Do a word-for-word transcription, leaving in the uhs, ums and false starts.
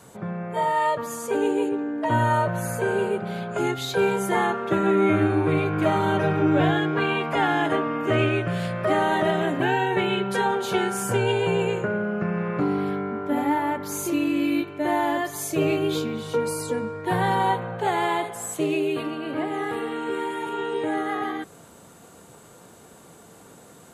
Pepsi, Pepsi, if she's after you, we gotta run, we gotta flee, gotta hurry, don't you see? Pepsi, Pepsi, she's just a bad, bad seed.